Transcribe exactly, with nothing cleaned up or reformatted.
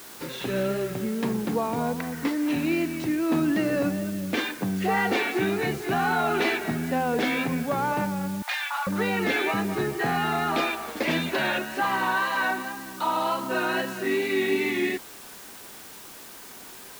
Show you what you need to live. Tell it to me slowly. Tell you what I really want to know. It's the time of the sea.